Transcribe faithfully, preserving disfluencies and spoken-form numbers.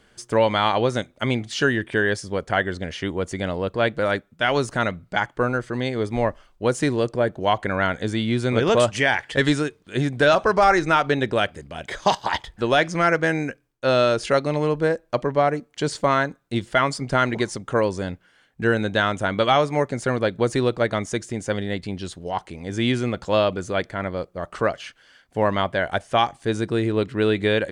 Just throw them out. I wasn't, I mean, sure, you're curious as what Tiger's going to shoot. What's he going to look like? But like, that was kind of back burner for me. It was more, what's he look like walking around? Is he using well, the He looks cl- jacked. If he's, he's, the upper body's not been neglected, bud. God. The legs might have been uh, struggling a little bit. Upper body, just fine. He found some time to get some curls in during the downtime. But I was more concerned with like, what's he look like on sixteen, seventeen, eighteen, just walking? Is he using the club as like kind of a, a crutch for him out there? I thought physically he looked really good.